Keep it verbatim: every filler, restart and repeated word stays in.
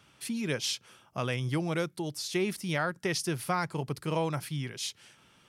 virus. Alleen jongeren tot zeventien jaar testen vaker op het coronavirus.